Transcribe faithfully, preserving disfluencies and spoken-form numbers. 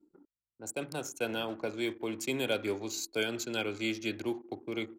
Następna scena ukazuje policyjny radiowóz stojący na rozjeździe dróg, po których